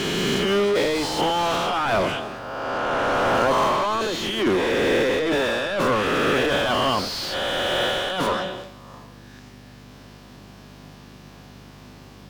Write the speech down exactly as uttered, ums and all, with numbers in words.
to a smile. I promise you, they will never hit that hump. Ever.